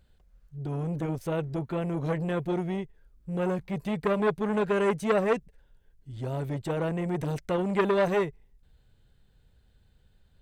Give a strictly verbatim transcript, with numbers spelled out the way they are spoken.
दोन दिवसात दुकान उघडण्यापूर्वी मला किती कामे पूर्ण करायची आहेत, या विचाराने मी धास्तावून गेलो आहे.